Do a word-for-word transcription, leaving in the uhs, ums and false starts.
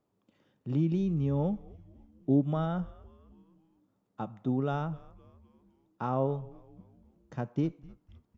Lily Neo Umar Abdullah Al Khatib